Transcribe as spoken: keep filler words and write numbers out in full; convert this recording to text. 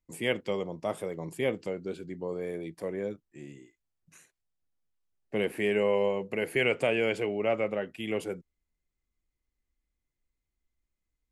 conciertos, de montaje de conciertos y todo ese tipo de, de historias. Y prefiero, prefiero estar yo de segurata tranquilo.